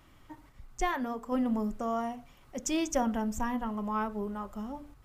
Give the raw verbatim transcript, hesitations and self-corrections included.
cha nó khôi là một tôi chỉ chọn làm sai rằng là mọi vụ nó có